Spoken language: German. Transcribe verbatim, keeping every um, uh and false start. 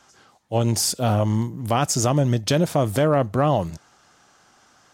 und ähm, war zusammen mit Jennifer Vera Brown